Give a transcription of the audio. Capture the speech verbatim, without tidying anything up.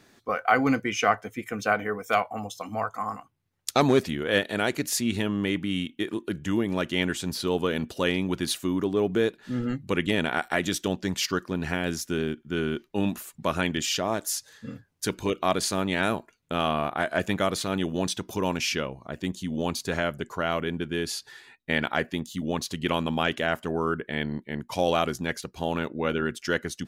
but I wouldn't be shocked if he comes out here without almost a mark on him. I'm with you, and I could see him maybe doing like Anderson Silva and playing with his food a little bit. Mm-hmm. But again, I, I just don't think Strickland has the the oomph behind his shots mm. to put Adesanya out. Uh, I, I think Adesanya wants to put on a show. I think he wants to have the crowd into this, and I think he wants to get on the mic afterward and and call out his next opponent, whether it's Dricus du